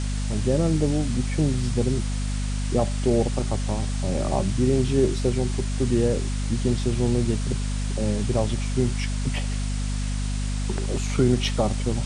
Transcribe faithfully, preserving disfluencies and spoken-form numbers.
Genelde bu bütün dizilerin yaptığı ortak hata. Yani abi birinci sezon tuttu diye ikinci sezonunu getirip e, birazcık suyunu çık suyunu çıkartıyorlar.